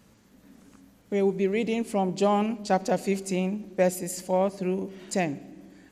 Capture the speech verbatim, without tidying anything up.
We will be reading from John chapter fifteen, verses four through ten.